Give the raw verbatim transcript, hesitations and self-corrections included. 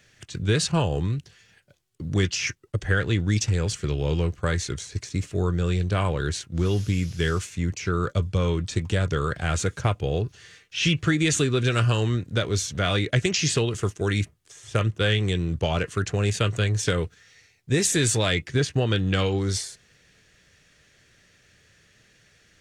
This home, which apparently retails for the low, low price of sixty-four million dollars, will be their future abode together as a couple. She previously lived in a home that was valued, I think she sold it for forty something and bought it for twenty something. So this is like, this woman knows